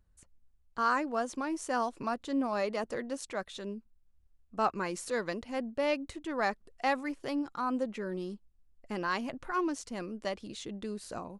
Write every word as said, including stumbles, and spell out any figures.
I was myself much annoyed at their destruction, but my servant had begged to direct everything on the journey, and I had promised him that he should do so.